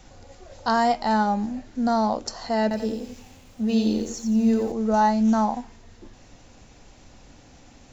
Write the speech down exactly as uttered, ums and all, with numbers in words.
I am not happy with you right now.